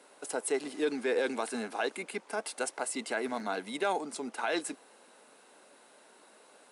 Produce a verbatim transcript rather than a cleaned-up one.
dass tatsächlich irgendwer irgendwas in den Wald gekippt hat. Das passiert ja immer mal wieder und zum Teil sind